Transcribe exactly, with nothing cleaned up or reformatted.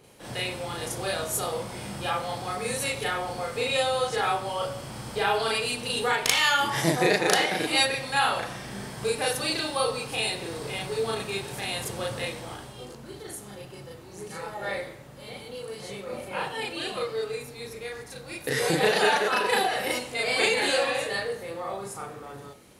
they want as well. So y'all want more music, y'all want more videos, y'all want y'all want an E P right now, let Epic know. Because we do what we can do, and we want to give the fans what they want. We just want to get the music out right. Any way, shape, or form. I think we would release music every two weeks. And we do everything. We're always talking about it.